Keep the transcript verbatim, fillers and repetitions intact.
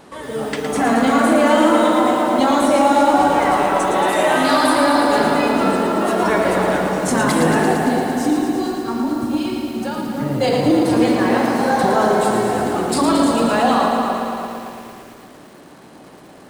자, 안녕하세요. 안녕하세요. 안녕하세요. 자, 지훈군 안무팀 그죠? 네, 공 정했나요? 정하는 중인가요? 정하는 중인가요?